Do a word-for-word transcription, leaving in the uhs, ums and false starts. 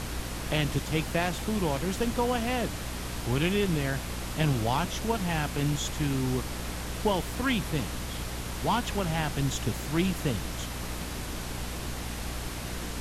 And to take fast food orders, then go ahead. Put it in there and watch what happens to, well, three things. Watch what happens to three things.